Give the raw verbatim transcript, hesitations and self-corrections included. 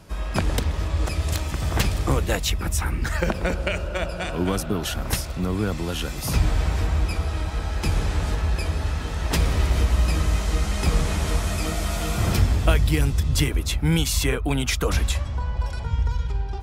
Удачи, пацан. У вас был шанс, но вы облажались. Агент девять. Миссия уничтожить.